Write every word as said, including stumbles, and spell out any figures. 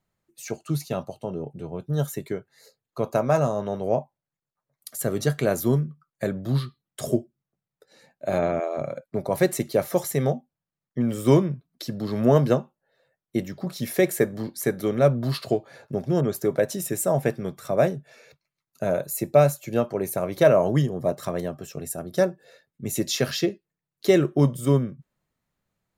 surtout, ce qui est important de, de retenir, c'est que quand tu as mal à un endroit, ça veut dire que la zone, elle bouge trop. Euh, donc en fait, c'est qu'il y a forcément une zone qui bouge moins bien et du coup qui fait que cette, bou- cette zone-là bouge trop. Donc nous, en ostéopathie, c'est ça en fait notre travail. Euh, c'est pas si tu viens pour les cervicales, alors oui, on va travailler un peu sur les cervicales, mais c'est de chercher quelle autre zone